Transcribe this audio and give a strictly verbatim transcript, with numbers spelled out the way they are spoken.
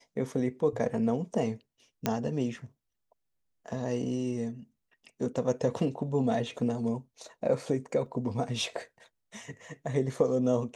Eu falei: "Pô, cara, não tenho, nada mesmo". Aí eu estava até com um cubo mágico na mão, aí eu falei: "Tu quer o cubo mágico?". Aí ele falou: "Não".